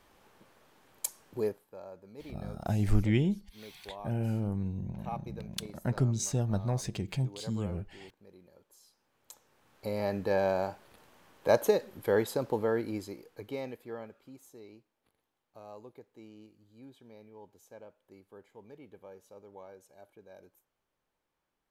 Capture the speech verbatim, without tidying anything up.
a évolué. Euh, un commissaire maintenant, c'est quelqu'un qui euh, And uh, that's it. Very simple, very easy. Again, if you're on a P C, uh, look at the user manual to set up the virtual MIDI device. Otherwise, after that, it's